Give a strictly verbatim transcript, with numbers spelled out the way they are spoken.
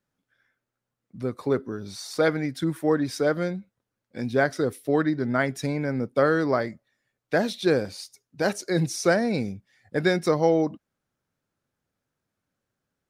the Clippers seventy-two forty-seven, and Jack said forty to nineteen in the third. Like, that's just, that's insane. And then to hold